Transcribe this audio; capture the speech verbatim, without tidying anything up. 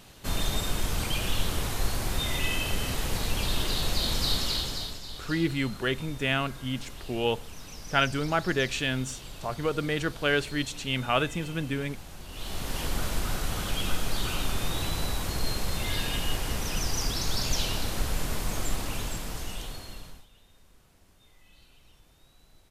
Preview, breaking down each pool, kind of doing my predictions, talking about the major players for each team, how the teams have been doing.